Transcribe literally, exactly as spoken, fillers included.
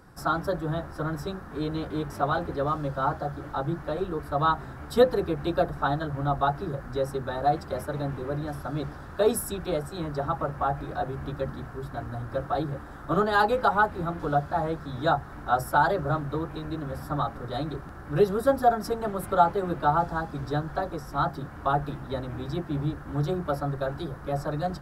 सांसद जो हैं शरण सिंह ए ने एक सवाल के जवाब में कहा था कि अभी कई लोकसभा क्षेत्र के टिकट फाइनल होना बाकी है, जैसे बहराइच, कैसरगंज, देवरिया समेत कई सीटें ऐसी हैं जहां पर पार्टी अभी टिकट की घोषणा नहीं कर पाई है। उन्होंने आगे कहा कि हमको लगता है कि यह सारे भ्रम दो तीन दिन में समाप्त हो जाएंगे। बृजभूषण शरण सिंह ने मुस्कुराते हुए कहा था कि जनता के साथ ही पार्टी यानी बीजेपी भी मुझे ही पसंद करती है। कैसरगंज